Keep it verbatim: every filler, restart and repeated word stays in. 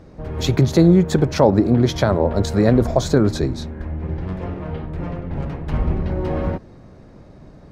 She continued to patrol the English Channel until the end of hostilities.